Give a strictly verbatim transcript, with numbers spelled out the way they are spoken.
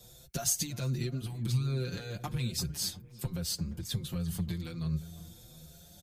dass die dann eben so ein bisschen äh, abhängig sind vom Westen, beziehungsweise von den Ländern.